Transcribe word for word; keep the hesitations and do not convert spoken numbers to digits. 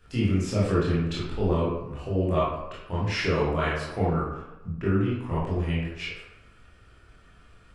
Stephen suffered him to pull out and hold up on show by its corner a dirty, crumpled handkerchief.